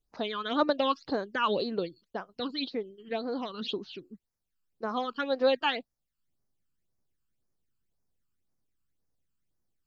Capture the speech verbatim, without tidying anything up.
朋友，然后他们都可能大我一轮以上，都是一群人很好的叔叔，然后他们就会带。